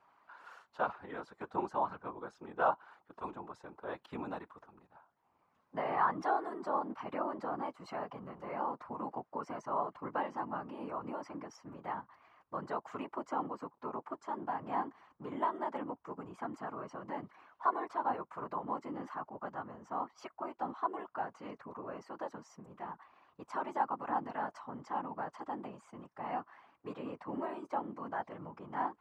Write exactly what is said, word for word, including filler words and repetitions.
자, 이어서 교통 상황 살펴보겠습니다. 교통정보센터의 김은아 리포터입니다. 네, 안전운전, 배려운전 해주셔야겠는데요. 도로 곳곳에서 돌발 상황이 연이어 생겼습니다. 먼저 구리포천고속도로 포천 방향 밀락나들목 부근 이, 삼 차로에서는 화물차가 옆으로 넘어지는 사고가 나면서 싣고 있던 화물까지 도로에 쏟아졌습니다. 이 처리 작업을 하느라 전 차로가 차단돼 있으니까요. 미리 동의정부 나들목이나